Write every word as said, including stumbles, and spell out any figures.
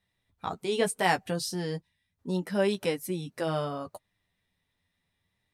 好，第一个 step 就是你可以给自己一个